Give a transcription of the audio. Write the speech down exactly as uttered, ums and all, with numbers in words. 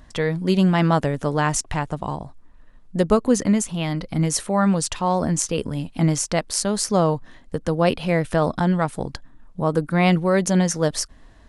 leading my mother the last path of all. The book was in his hand, and his form was tall and stately, and his step so slow that the white hair fell unruffled, while the grand words on his lips